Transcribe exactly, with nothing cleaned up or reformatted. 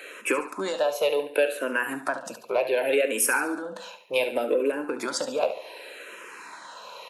yo pudiera ser un personaje en particular, yo no sería ni Sauron, ni el Mago Blanco, yo sería